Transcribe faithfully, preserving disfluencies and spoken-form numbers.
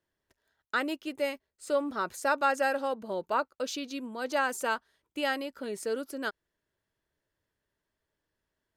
आनी कितें सो म्हापसा बाजार हो भोंवपाक अशी जी मजा आसा ती आनी खंयसरूच ना.